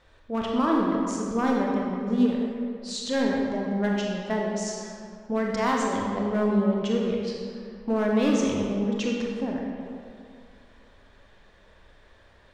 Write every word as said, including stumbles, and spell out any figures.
What monument sublimer than Lear, sterner than the Merchant of Venice, more dazzling than Romeo and Juliet, more amazing than Richard the Third?